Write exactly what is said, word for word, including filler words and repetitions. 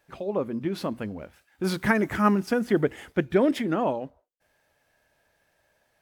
hold of and do something with. This is kind of common sense here, but, but don't you know